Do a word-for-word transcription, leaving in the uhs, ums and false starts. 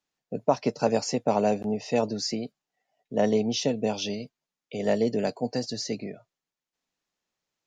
Le parc est traversé par l'avenue Ferdousi, l'allée Michel-Berger et l'allée de la Comtesse de Ségur.